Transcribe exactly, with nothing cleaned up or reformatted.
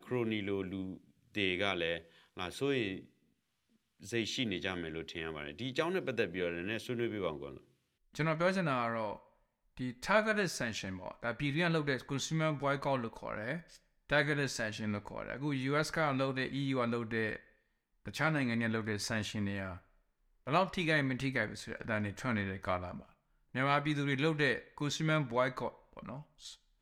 Cronilo Lu de Gale, La Soy Zayshini Jamelo Tiamara. The John but the Bureau and soon be one. General Bergenaro, the targeted sanction more, that Pirian loaded consumer boycott locore, targeted sanction locore. Go U S car loaded, E U unloaded, the China and loaded sanction here. A lot of Tiga and Tiga than a twenty column. Never be the reloaded consumer boycott, no?